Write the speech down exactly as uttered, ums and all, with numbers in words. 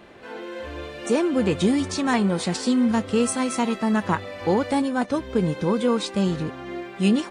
全部でじゅういちまいの写真が掲載された中、大谷はトップに登場している。ユニ